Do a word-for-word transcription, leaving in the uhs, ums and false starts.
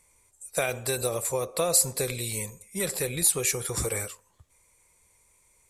Tɛedda-d ɣef waṭas n talliyin, yal tallit s wacu tufrar.